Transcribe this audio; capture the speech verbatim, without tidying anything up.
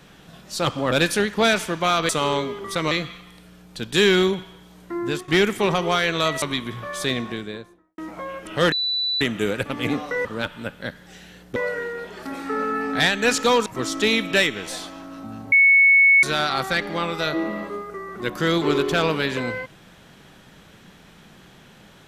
somewhere. But it's a request for Bobby song, somebody to do this beautiful Hawaiian love song. You've seen him do this. Heard him do it, I mean, around there. And this goes for Steve Davis. Uh, I think one of the, the crew with the television